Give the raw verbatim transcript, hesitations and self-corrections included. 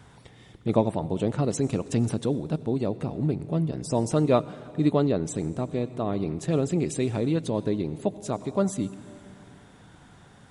美國國防部長卡特星期六證實咗胡德堡有九名軍人喪生㗎。呢啲軍人乘搭嘅大型車輛星期四喺呢一座地形複雜嘅軍事